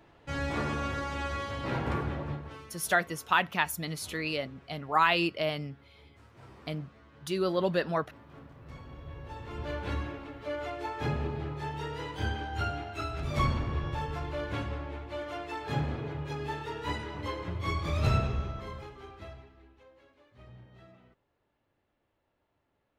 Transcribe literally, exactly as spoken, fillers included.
to start this podcast ministry and, and write and, and do a little bit more.